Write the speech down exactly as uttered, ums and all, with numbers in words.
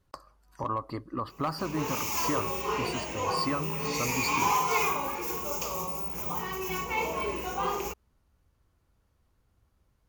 Por lo que los plazos de interrupción y suspensión son distintos.